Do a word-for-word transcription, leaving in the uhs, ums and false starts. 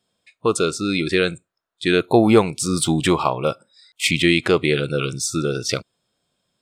或者是有些人觉得够用知足就好了，取决于个别人的人士的想法。